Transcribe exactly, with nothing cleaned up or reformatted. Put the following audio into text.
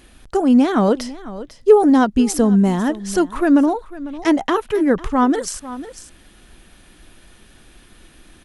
Going out? You will not be so mad, so criminal, and after your promise?